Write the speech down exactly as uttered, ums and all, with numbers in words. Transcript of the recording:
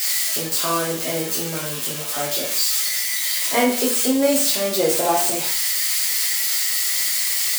in time and in money in the project. And it's in these changes that I say,